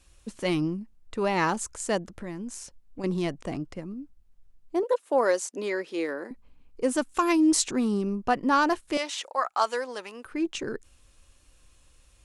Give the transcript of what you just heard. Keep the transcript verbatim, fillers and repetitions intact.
thing to ask," said the prince, when he had thanked him. "In the forest near here is a fine stream, but not a fish or other living creature.